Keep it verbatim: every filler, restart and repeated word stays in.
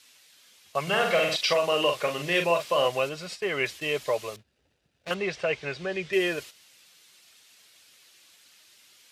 I'm now going to try my luck on a nearby farm where there's a serious deer problem. Andy has taken as many deer that